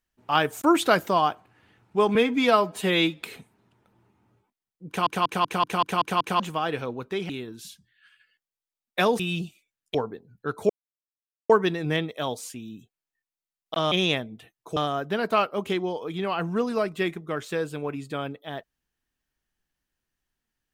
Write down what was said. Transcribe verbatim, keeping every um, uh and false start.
I first I thought, well, maybe I'll take College of Idaho. What they have is L C Corbin or Corbin and then L C. Uh, and uh, then I thought, okay, well, you know, I really like Jacob Garces and what he's done at